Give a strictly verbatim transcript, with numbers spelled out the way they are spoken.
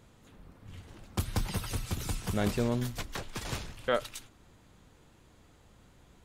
nineteen one. Yeah.